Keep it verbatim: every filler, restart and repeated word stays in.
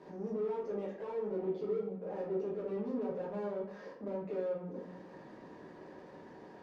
dit déjà en tenir compte de l'équilibre avec l'économie notamment. Donc, euh,